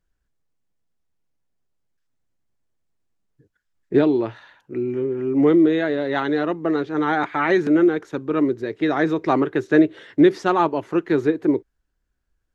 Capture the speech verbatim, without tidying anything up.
يلا. المهم ايه يعني، يا رب. انا انا ع- عايز ان انا اكسب بيراميدز، اكيد عايز اطلع مركز تاني. نفسي العب افريقيا، زهقت من